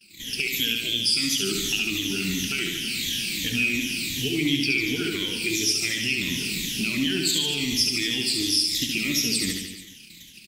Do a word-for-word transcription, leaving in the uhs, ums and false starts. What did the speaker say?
take that old sensor out of the rim and pipe. And then what we need to worry about is this I D number. Now when you're installing somebody else's T P M S sensor,